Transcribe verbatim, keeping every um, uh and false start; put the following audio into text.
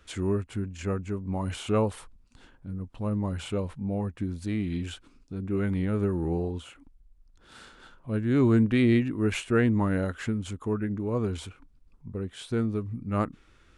sure to judge of myself and apply myself more to these than to any other rules. I do indeed restrain my actions according to others, but extend them not